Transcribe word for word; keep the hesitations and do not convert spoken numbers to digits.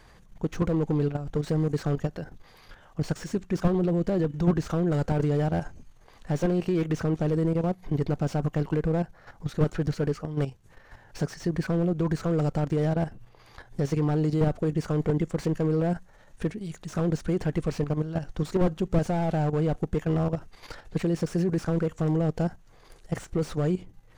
कुछ छूट हम लोग को मिल रहा है तो उसे हम लोग डिस्काउंट कहते हैं। और सक्सेसिव डिस्काउंट मतलब होता है जब दो डिस्काउंट लगातार दिया जा रहा है। ऐसा नहीं कि एक डिस्काउंट पहले देने के बाद जितना पैसा आपका कैलकुलेट हो रहा है उसके बाद फिर दूसरा डिस्काउंट, नहीं। सक्सेसिव डिस्काउंट मतलब दो डिस्काउंट लगातार दिया जा रहा है। जैसे कि मान लीजिए आपको एक डिस्काउंट ट्वेंटी परसेंट का मिल रहा है, फिर एक डिस्काउंट इस पर ही थर्टी परसेंट का मिल रहा है, तो उसके बाद जो पैसा आ रहा है वही आपको पे करना होगा। तो चलिए सक्सेसिव डिस्काउंट का एक फार्मूला होता है एक्स प्लस वाई